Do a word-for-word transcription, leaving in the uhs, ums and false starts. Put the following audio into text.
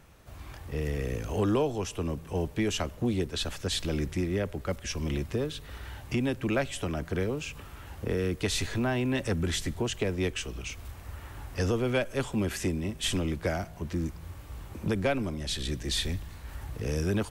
Ε, ο λόγος τον ο, ο οποίος ακούγεται σε αυτά τα συλλαλητήρια από κάποιους ομιλητές είναι τουλάχιστον ακραίος ε, και συχνά είναι εμπριστικός και αδιέξοδος. Εδώ βέβαια έχουμε ευθύνη συνολικά ότι δεν κάνουμε μια συζήτηση, ε, δεν έχουμε